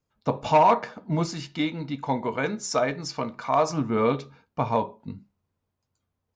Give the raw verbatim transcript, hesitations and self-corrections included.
Der Park muss sich gegen die Konkurrenz seitens von Castle World behaupten.